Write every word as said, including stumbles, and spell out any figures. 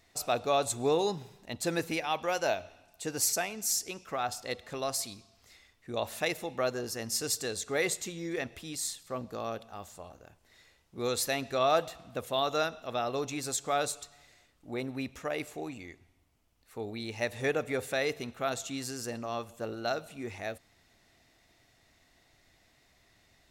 By God's will, and Timothy, our brother, to the saints in Christ at Colossae, who are faithful brothers and sisters, grace to you and peace from God our Father. We always thank God, the Father of our Lord Jesus Christ, when we pray for you. For we have heard of your faith in Christ Jesus and of the love you have